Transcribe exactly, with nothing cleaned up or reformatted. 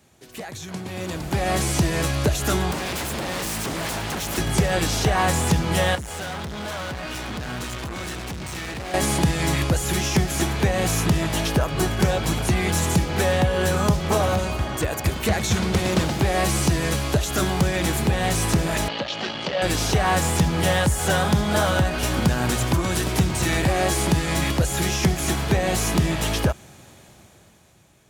Как же меня бесит то, что мы вместе, то, что делит счастье не со мной. Нам будет интересней, посвящу все песни, чтобы пробудить в тебе любовь. Детка, как же меня бесит то, что мы не вместе, то, что делит счастье не со мной. Нам ведь будет интересней, посвящу все песни, чтобы